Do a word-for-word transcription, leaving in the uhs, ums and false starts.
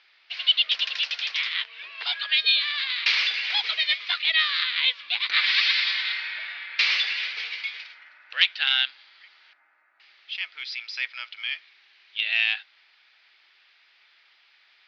Break time. Shampoo seems safe enough to me. Yeah.